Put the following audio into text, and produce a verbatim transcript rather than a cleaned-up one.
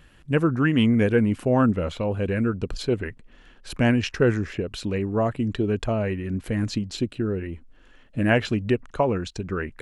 Never dreaming that any foreign vessel had entered the Pacific, Spanish treasure ships lay rocking to the tide in fancied security, and actually dipped colors to Drake.